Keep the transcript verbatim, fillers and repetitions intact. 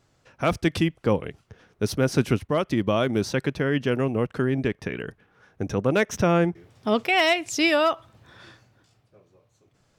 Have to keep going. This message was brought to you by Miz Secretary General North Korean Dictator. Until the next time. Okay, see you.